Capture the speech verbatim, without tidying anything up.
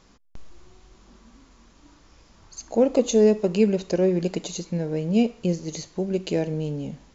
сколько человек погибли второй великой отечественной войне из республики армения